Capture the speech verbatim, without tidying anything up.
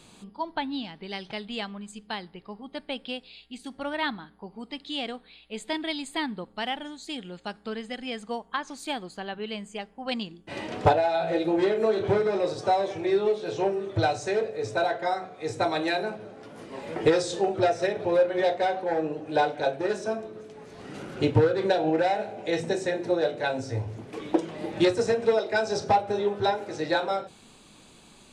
en compañía de la Alcaldía Municipal de Cojutepeque y su programa Cojute Quiero, están realizando para reducir los factores de riesgo asociados a la violencia juvenil. Para el gobierno y el pueblo de los Estados Unidos es un placer estar acá esta mañana. Es un placer poder venir acá con la alcaldesa y poder inaugurar este centro de alcance. Y este centro de alcance es parte de un plan que se llama